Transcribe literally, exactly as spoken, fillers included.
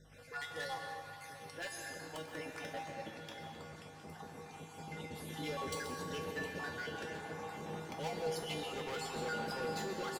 Yeah, that's one thing I feel is different. Almost came out of us.